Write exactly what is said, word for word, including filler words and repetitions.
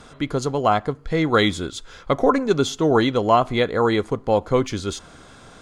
because of a lack of pay raises. According to the story, the Lafayette Area Football Coaches